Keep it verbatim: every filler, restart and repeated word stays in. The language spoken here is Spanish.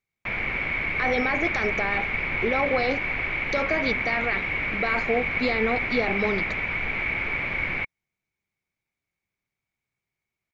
Además de cantar, Lowe toca guitarra, bajo, piano y armónica.